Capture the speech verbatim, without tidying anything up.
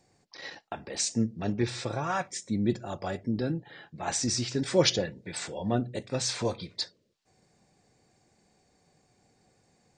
Am besten, man befragt die Mitarbeitenden, was sie sich denn vorstellen, bevor man etwas vorgibt.